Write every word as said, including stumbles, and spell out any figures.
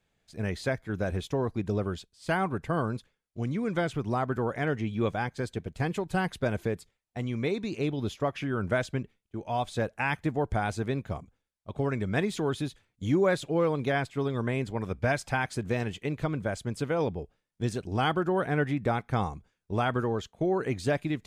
In a sector that historically delivers sound returns, when you invest with Labrador Energy, you have access to potential tax benefits, and you may be able to structure your investment to offset active or passive income. According to many sources, U S oil and gas drilling remains one of the best tax-advantaged income investments available. Visit Labrador Energy dot com. Labrador's core executive